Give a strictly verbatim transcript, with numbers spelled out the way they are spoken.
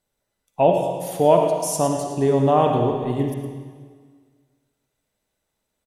Auch Fort Santo Leonardo erhielt